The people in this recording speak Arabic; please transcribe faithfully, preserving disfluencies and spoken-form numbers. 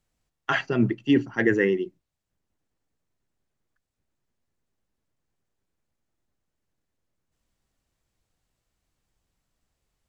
احسن بكتير في حاجه زي دي.